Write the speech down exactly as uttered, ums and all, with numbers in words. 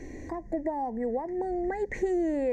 ก็กูบอกอยู่ว่ามึงไม่ผิด